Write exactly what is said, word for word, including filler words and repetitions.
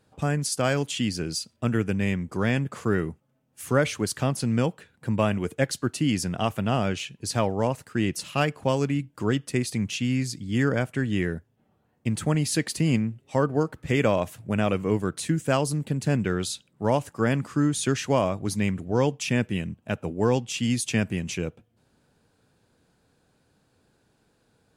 Alpine-style cheeses under the name Grand Cru. Fresh Wisconsin milk, combined with expertise in affinage, is how Roth creates high-quality, great-tasting cheese year after year. In twenty sixteen, hard work paid off when out of over two thousand contenders, Roth Grand Cru Surchoix was named world champion at the World Cheese Championship.